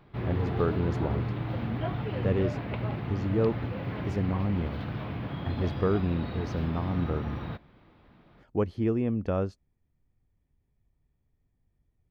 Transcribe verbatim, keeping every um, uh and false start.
and his burden is light. That is, his yoke is a non-yoke, and his burden is a non-burden. What helium does